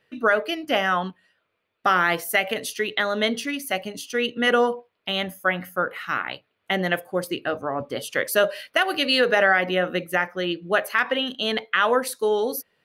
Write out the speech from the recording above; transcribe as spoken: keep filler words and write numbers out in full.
broken down by Second Street Elementary, Second Street Middle, and Frankfort High. And then, of course, the overall district. So that will give you a better idea of exactly what's happening in our schools.